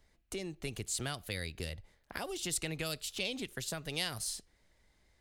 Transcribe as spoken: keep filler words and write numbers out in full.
Didn't think it smelt very good. I was just going to go exchange it for something else.